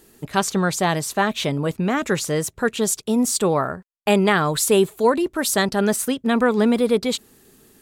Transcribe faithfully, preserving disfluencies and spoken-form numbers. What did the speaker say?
Customer satisfaction with mattresses purchased in-store. And now save forty percent on the Sleep Number limited edition.